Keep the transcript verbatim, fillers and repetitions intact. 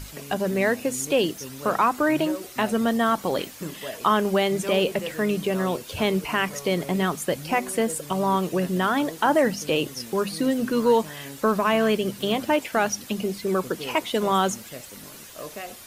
of America's states for operating as a monopoly. On Wednesday, Attorney General Ken Paxton announced that Texas, along with nine other states, were suing Google for violating antitrust and consumer protection laws